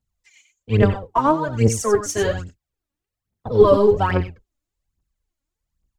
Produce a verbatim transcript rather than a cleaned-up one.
you know, all of these sorts of low vibe